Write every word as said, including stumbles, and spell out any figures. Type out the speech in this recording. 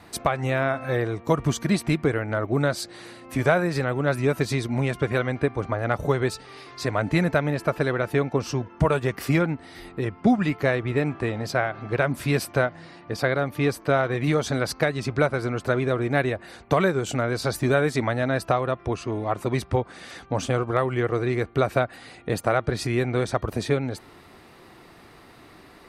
España el Corpus Christi, pero en algunas ciudades y en algunas diócesis muy especialmente, pues mañana jueves se mantiene también esta celebración con su proyección eh, pública evidente en esa gran fiesta, esa gran fiesta de Dios en las calles y plazas de nuestra vida ordinaria. Toledo es una de esas ciudades y mañana a esta hora pues su arzobispo, Monseñor Braulio Rodríguez Plaza, estará presidiendo esa procesión.